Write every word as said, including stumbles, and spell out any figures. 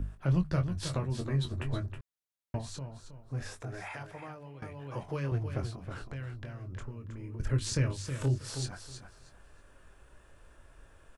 I looked up in startled amazement when I saw, less than a half a mile away, a whaling vessel bearing down toward me with her sails full set.